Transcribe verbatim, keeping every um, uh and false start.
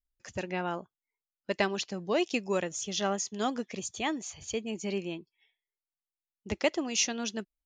торговал, потому что в бойкий город съезжалось много крестьян из соседних деревень. Да к этому еще нужно